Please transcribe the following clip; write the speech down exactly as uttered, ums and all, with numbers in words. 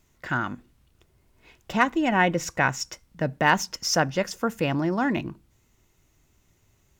com. Kathy and I discussed the best subjects for family learning.